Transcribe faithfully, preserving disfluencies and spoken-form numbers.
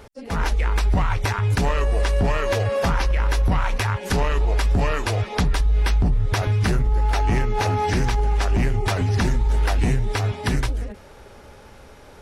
Falla, falla, fuego, fuego, falla, falla, fuego, fuego. Caliente, caliente, caliente, caliente, caliente, caliente, caliente.